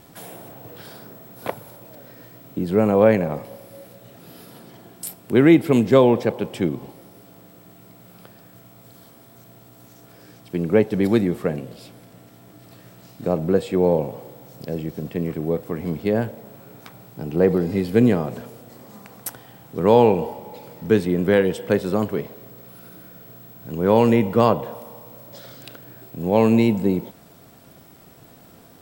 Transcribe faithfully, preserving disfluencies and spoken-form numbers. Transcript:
He's run away now. We read from Joel chapter two. It's been great to be with you, friends. God bless you all as you continue to work for him here and labor in his vineyard. We're all busy in various places, aren't we? And we all need God. And we all need the